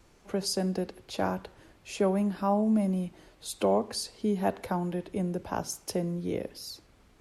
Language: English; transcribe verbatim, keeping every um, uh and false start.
presented a chart showing how many storks he had counted in the past ten years.